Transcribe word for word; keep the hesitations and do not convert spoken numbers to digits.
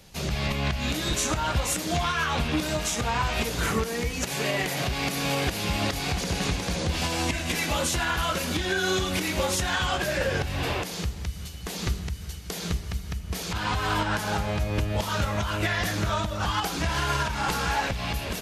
You drive us wild, we'll drive you crazy. You keep on shouting, you keep on shouting. I wanna rock and roll all night.